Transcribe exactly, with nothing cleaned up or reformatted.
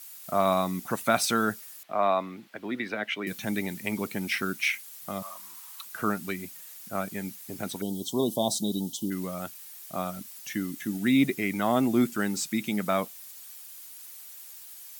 um, professor. Um, I believe he's actually attending an Anglican church um, currently uh, in in Pennsylvania. It's really fascinating to uh, uh, to to read a non-Lutheran speaking about